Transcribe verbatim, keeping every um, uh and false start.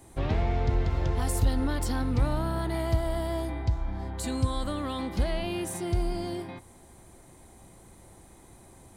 I spend my time running to all the wrong places.